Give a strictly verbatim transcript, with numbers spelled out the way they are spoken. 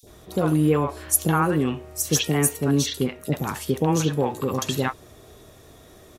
ali i o stradanju sveštenstva Niške eparhije. Pomože Bog, oče đakoviću.